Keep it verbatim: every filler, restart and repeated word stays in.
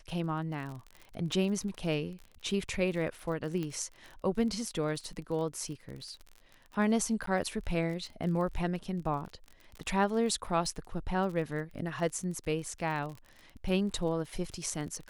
came on now, and James McKay, chief trader at Fort Ellice, opened his doors to the gold seekers. Harness and carts repaired, and more pemmican bought, the travelers crossed the Qu'Appelle River in a Hudson's Bay scow, paying toll of fifty cents a